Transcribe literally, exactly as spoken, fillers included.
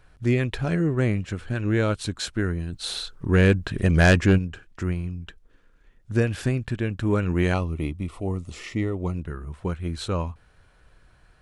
The entire range of Henriotte's experience, read, imagined, dreamed, then fainted into unreality before the sheer wonder of what he saw.